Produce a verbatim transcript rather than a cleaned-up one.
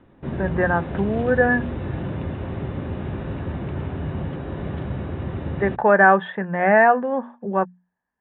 Perder Natura. Decorar o chinelo, o